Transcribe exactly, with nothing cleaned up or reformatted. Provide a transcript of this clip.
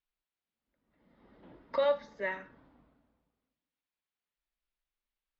قفز